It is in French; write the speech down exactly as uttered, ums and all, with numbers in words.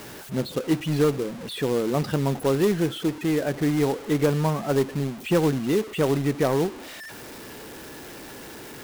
notre épisode sur l'entraînement croisé. Je souhaitais accueillir également avec nous Pierre-Olivier, Pierre-Olivier Perlot.